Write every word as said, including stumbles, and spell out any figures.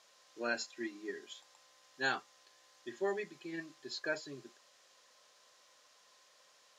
the last three years. Now, before we begin discussing the